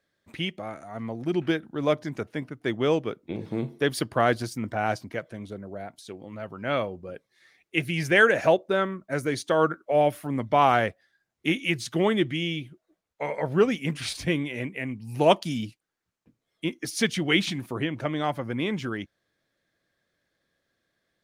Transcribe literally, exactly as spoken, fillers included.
Peep, I, I'm a little bit reluctant to think that they will, but mm-hmm. they've surprised us in the past and kept things under wraps, so we'll never know. But if he's there to help them as they start off from the bye, it, it's going to be a, a really interesting and, and lucky situation for him coming off of an injury.